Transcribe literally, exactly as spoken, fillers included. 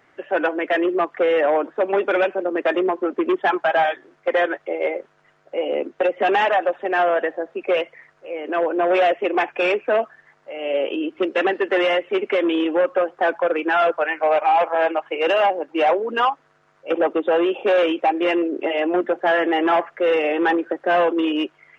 son los mecanismos que, o son muy perversos los mecanismos que utilizan para querer eh, eh, presionar a los senadores. Así que eh, no, no voy a decir más que eso. Eh, y simplemente te voy a decir que mi voto está coordinado con el gobernador Rolando Figueroa desde el día uno, es lo que yo dije, y también eh, muchos saben en off que he manifestado mi